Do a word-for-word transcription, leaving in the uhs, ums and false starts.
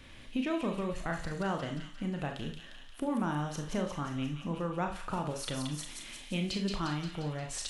He drove over with Arthur Weldon, in the buggy, four miles of hill climbing over rough cobblestones into the pine forest.